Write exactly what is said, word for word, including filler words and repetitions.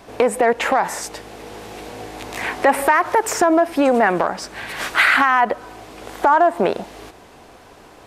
is their trust. The fact that some of you members had thought of me